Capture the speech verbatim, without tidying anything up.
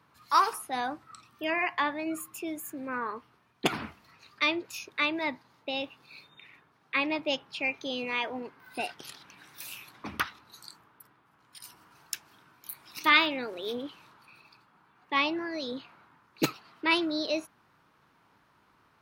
Also, your oven's too small. I'm t I'm a big I'm a big turkey and I won't fit. Finally, finally, my meat is